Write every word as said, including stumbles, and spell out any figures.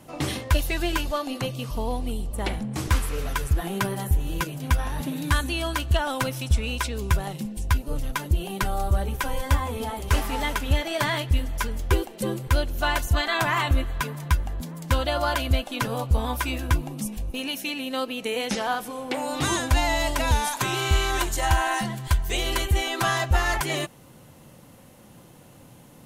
If you really want me, make you hold me tight. You feel like it's blind, but I see it in your eyes. I'm the only girl if you treat you right. You gon' never need nobody for your life. If you like me, I they like you too. You too. Good vibes when I ride with you. Know that what it make you no confused. Feely, feely, no be deja vu. Woman, Becca, spiritual. Feel it in my body.